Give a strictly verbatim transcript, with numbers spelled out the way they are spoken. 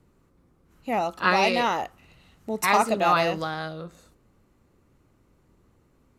Yeah, why I, not? We'll talk as you about know, it. I love